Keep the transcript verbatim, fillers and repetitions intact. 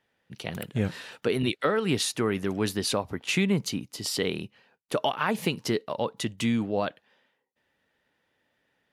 Canada. Yeah. But in the earliest story, there was this opportunity to say, to I think to to do what